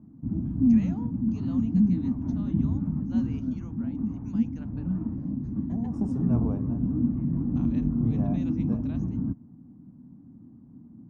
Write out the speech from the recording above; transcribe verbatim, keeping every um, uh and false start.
Creo que la única que había escuchado yo es la de Herobrine de Minecraft, pero... Ah, esa es una buena. A ver, cuéntame los que encontraste.